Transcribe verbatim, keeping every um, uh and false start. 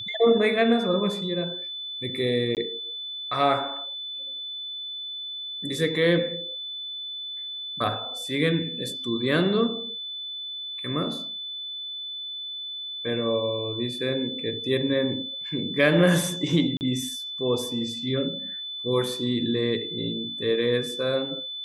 no, no hay ganas o algo así era. De que, ah, dice que, va, siguen estudiando, ¿qué más? Pero dicen que tienen ganas y disposición por si le interesan